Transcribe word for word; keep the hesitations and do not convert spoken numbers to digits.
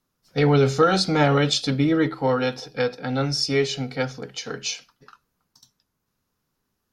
They were the first marriage to be recorded at Annunciation Catholic Church.